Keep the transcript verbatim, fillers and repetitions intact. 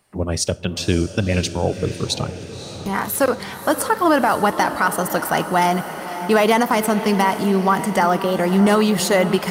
when I stepped into the management role for the first time. Yeah, so let's talk a little bit about what that process looks like when you identify something that you want to delegate or you know you should because